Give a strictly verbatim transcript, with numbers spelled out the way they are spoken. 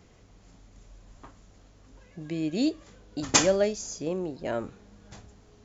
бери и делай семья